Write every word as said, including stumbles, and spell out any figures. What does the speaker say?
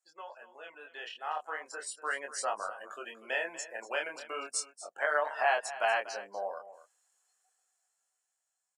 Seasonal and limited edition offerings this spring and summer, including men's and women's boots, apparel, hats, bags, and more.